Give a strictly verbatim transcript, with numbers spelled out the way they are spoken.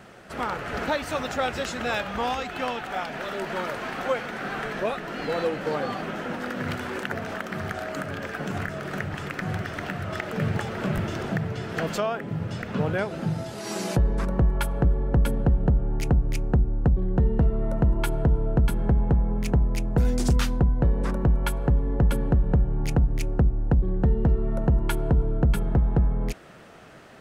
Man, pace on the transition there, my God, man. One all Bayern. Quick. What? One all Bayern. Half time. one nil.